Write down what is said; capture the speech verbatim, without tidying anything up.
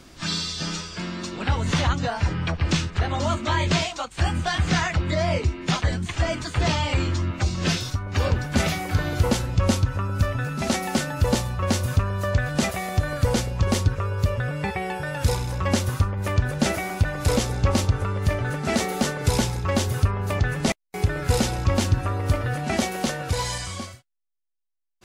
When I was younger, never was my name, but since that certain day, nothing stayed the same.